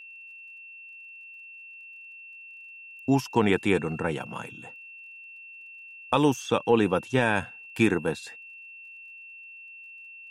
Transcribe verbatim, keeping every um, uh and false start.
Uskon ja tiedon rajamaille. Alussa olivat jää, kirves